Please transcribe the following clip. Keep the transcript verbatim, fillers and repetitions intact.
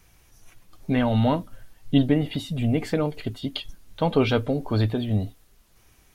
Néanmoins, il bénéficie d'une excellente critique tant au Japon qu'aux États-Unis.